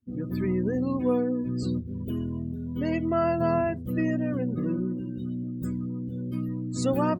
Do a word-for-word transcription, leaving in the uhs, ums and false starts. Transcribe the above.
Your three little words made my life bitter and blue. So I